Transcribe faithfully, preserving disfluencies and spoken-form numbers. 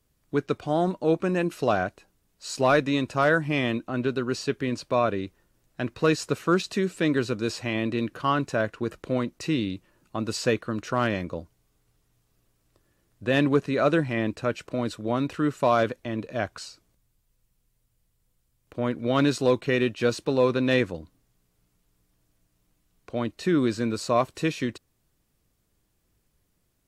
With the palm open and flat, slide the entire hand under the recipient's body and place the first two fingers of this hand in contact with point T on the sacrum triangle. Then with the other hand touch points one through five and X. Point one is located just below the navel. Point two is in the soft tissue.